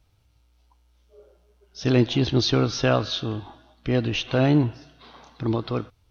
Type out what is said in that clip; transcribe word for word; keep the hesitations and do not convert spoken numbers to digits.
Excelentíssimo senhor Celso Pedro Stein, promotor